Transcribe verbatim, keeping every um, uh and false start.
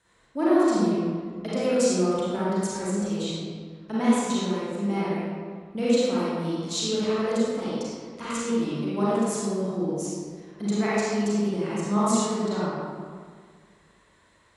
One afternoon, a day or two after Brandon's presentation, a message arrived from Mary, notifying me that she would have a little fete that evening in one of the smaller halls, and directing me to be there as master of the dark.